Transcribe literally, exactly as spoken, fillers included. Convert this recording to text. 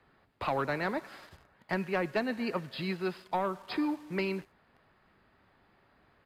Power dynamics and the identity of Jesus are two main